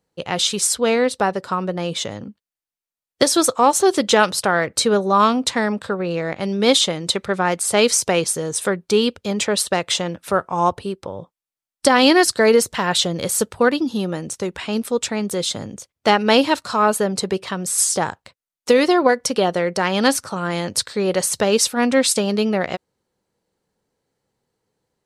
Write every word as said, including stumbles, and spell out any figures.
as she swears by the combination. This was also the jumpstart to a long-term career and mission to provide safe spaces for deep introspection for all people. Diana's greatest passion is supporting humans through painful transitions that may have caused them to become stuck. Through their work together, Diana's clients create a space for understanding their